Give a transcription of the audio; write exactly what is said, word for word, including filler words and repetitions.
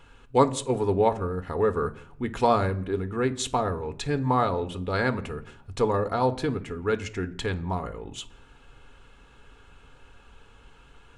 Once over the water, however, we climbed in a great spiral ten miles in diameter until our altimeter registered ten miles.